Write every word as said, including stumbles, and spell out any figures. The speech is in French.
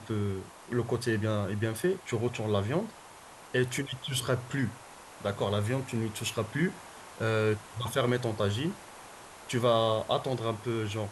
que le côté est bien, est bien fait, tu retournes la viande et tu n'y toucheras plus. D'accord, la viande, tu n'y toucheras plus. Euh, tu vas fermer ton tagine. Tu vas attendre un peu, genre